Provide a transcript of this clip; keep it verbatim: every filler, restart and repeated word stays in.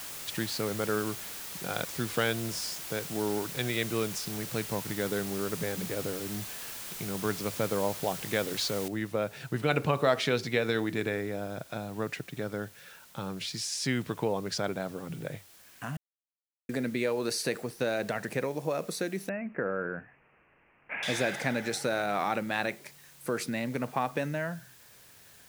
so I met her uh, through friends that were in the ambulance, and we played poker together, and we were in a band together, and you know, birds of a feather all flock together. So we've uh, we've gone to punk rock shows together. We did a, uh, a road trip together. Um, she's super cool. I'm excited to have her on today. Are you going to be able to stick with uh, Doctor Kittle the whole episode, do you think, or is that kind of just an automatic first name going to pop in there?